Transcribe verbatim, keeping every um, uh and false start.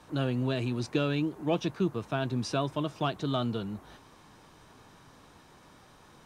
Knowing where he was going, Roger Cooper found himself on a flight to London.